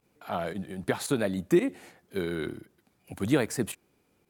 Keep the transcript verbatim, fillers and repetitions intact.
une, une personnalité, euh, on peut dire exceptionnelle.